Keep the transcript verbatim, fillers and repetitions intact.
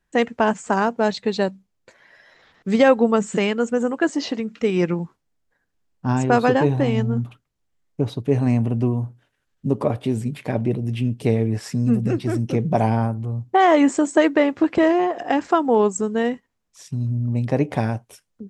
Sempre passava, acho que eu já vi algumas cenas, mas eu nunca assisti ele inteiro. Ah, Isso eu vai valer a super pena. lembro. Eu super lembro do, do cortezinho de cabelo do Jim Carrey, assim, do dentezinho quebrado. É, isso eu sei bem porque é famoso, né? Sim, bem caricato.